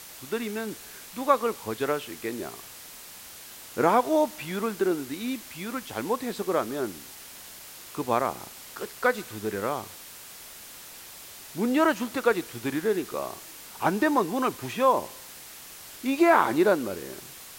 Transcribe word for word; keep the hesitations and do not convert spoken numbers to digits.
두드리면 누가 그걸 거절할 수 있겠냐 라고 비유를 들었는데, 이 비유를 잘못 해석을 하면 그 봐라, 끝까지 두드려라, 문 열어줄 때까지 두드리려니까 안 되면 문을 부셔, 이게 아니란 말이에요.